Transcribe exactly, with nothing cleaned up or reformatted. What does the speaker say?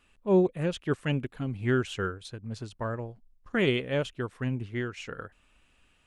"Oh, ask your friend to come here, sir," said Missus Bartle. "Pray ask your friend here, sir."